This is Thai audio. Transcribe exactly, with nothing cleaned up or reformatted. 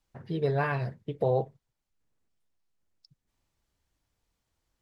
พี่เบลล่าพี่โป๊ป